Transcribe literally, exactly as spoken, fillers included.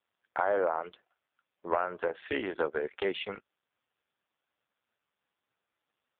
Ireland runs a series of education